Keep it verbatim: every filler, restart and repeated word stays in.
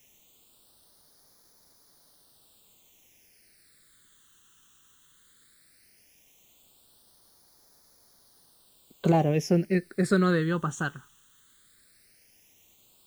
Claro, eso, e- eso no debió pasar.